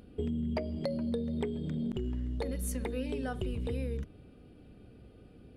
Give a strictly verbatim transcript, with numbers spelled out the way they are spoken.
And it's a really lovely view.